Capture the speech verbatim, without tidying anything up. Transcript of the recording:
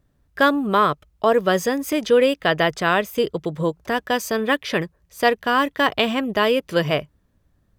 कम माप और वज़न से जुड़े कदाचार से उपभोक्ता का संरक्षण सरकार का अहम दायित्व है।